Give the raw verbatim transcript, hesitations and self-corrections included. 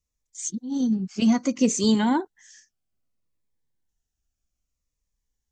Sí, fíjate que sí, ¿no?